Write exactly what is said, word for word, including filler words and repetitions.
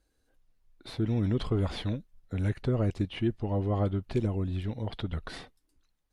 Selon une autre version, l'acteur a été tué pour avoir adopté la religion orthodoxe.